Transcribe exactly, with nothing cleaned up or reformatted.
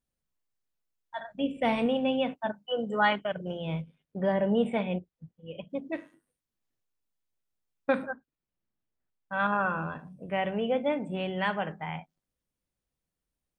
सर्दी सहनी नहीं है, सर्दी एंजॉय करनी है। गर्मी सहनी होती है। हाँ, गर्मी का जो झेलना पड़ता है।